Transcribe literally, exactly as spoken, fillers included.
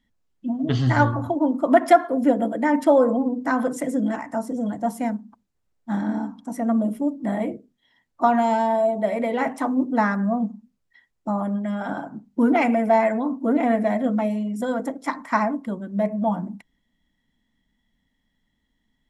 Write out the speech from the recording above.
Tao cũng không, không, không bất chấp công việc nó vẫn đang trôi đúng không, tao vẫn sẽ dừng lại, tao sẽ dừng lại tao xem, à, tao xem năm mươi phút đấy. Còn à, đấy đấy là trong lúc làm đúng không. Còn à, cuối ngày mày về đúng không, cuối ngày mày về rồi mày rơi vào trạng trạng thái kiểu mệt mỏi